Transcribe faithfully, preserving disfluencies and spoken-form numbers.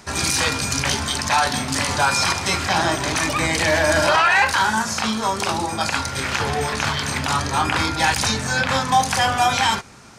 足を伸ばして提灯眺めりゃ沈むもキャロや